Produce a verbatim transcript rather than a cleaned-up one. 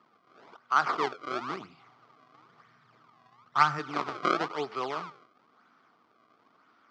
I said, oh, me. I had never heard of Ovilla.